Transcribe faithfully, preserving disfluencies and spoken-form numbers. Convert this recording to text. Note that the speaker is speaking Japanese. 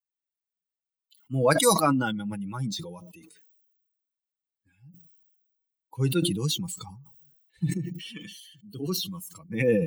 もうわけわかんないままに毎日が終わっていく。こういう時どうしますかどうしますかね。